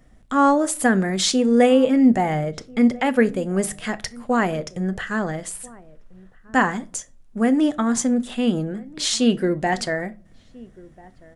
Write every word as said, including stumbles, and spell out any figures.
All summer she lay in bed, and everything was kept quiet in the palace. But when the autumn came, she grew better.